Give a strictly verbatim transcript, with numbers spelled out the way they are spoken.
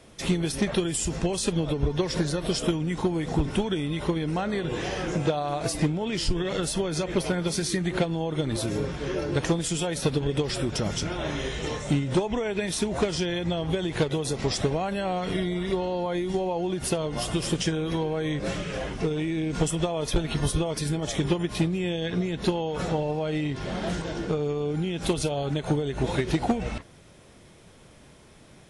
Investitori su posebno dobrodošli zato što je u njihovoj kulturi i njihov manir da stimulišu svoje zaposlene da se sindikalno organizuju. Dakle, oni su zaista dobrodošli u Čačak. I dobro je da im se ukaže jedna velika doza poštovanja i ovaj, ova ulica što, što će ovaj, poslodavac, veliki poslodavac iz Nemačke dobiti nije, nije, to, ovaj, nije to za neku veliku kritiku.